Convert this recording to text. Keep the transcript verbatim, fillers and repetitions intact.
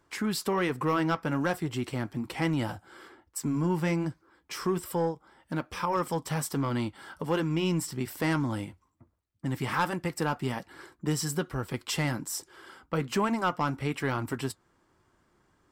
True story of growing up in a refugee camp in Kenya. It's moving, truthful, and a powerful testimony of what it means to be family. And if you haven't picked it up yet, this is the perfect chance. By joining up on Patreon for just